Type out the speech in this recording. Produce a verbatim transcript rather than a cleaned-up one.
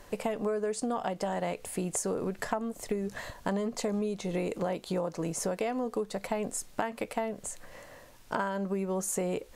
account where there's not a direct feed, so it would come through an intermediary like Yodlee. So again, we'll go to accounts, bank accounts, and we will say